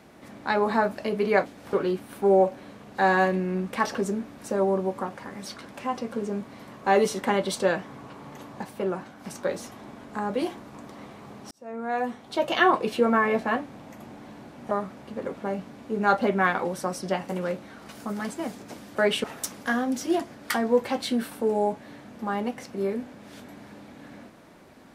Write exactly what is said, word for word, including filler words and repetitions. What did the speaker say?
I will have a video up shortly for um, Cataclysm, so World of Warcraft Cataclysm. Uh, this is kind of just a, a filler, I suppose. Uh, but yeah, so uh, check it out if you're a Mario fan. Or give it a little play, even though I played Mario All Stars to death anyway on my S N E S. Very short. Um, so yeah, I will catch you for my next video.